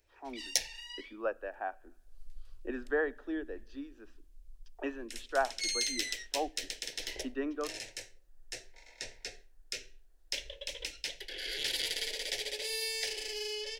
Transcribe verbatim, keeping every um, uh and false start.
hungry if you let that happen. It is very clear that Jesus isn't distracted, but he is focused. He didn't go...